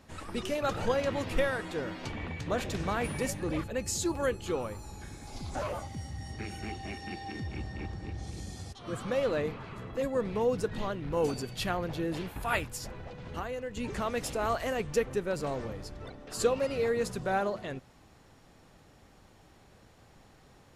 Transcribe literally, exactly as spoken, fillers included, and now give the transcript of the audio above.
became a playable character, much to my disbelief and exuberant joy. With Melee, there were modes upon modes of challenges and fights. High energy, comic style, and addictive as always. So many areas to battle and